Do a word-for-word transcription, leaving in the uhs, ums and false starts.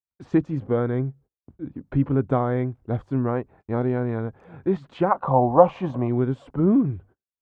cities burning, people are dying left and right, yada yada yada. This jackhole rushes me with a spoon.